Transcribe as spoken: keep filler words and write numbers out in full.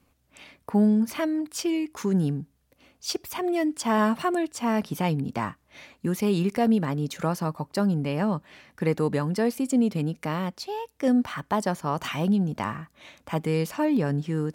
공삼칠구 님, 십삼 년 차 화물차 기사입니다. 요새 일감이 많이 줄어서 걱정인데요. 그래도 명절 시즌이 되니까 조금 바빠져서 다행입니다. 다들 설 연휴